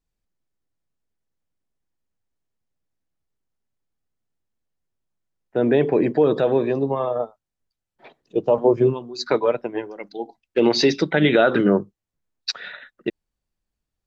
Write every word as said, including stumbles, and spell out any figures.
Também, pô. E, pô, eu tava ouvindo uma. Eu tava ouvindo uma música agora também, agora há pouco. Eu não sei se tu tá ligado, meu.